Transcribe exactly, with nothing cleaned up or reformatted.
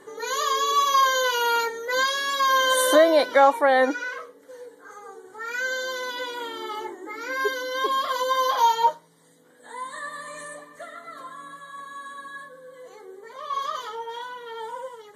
Sing it, girlfriend.